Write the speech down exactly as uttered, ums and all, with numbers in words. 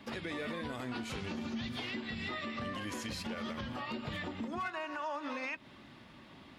Ebe yarın hangi şöyle İngiliz işlerden. One and only